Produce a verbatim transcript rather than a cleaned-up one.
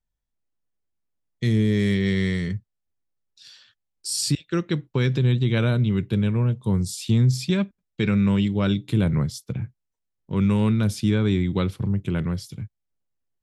Eh, sí, creo que puede tener, llegar a nivel, tener una conciencia, pero no igual que la nuestra, o no nacida de igual forma que la nuestra.